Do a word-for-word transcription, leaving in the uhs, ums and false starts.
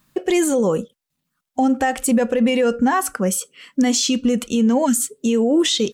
и призлой. Он так тебя проберет насквозь, нащиплет и нос, и уши,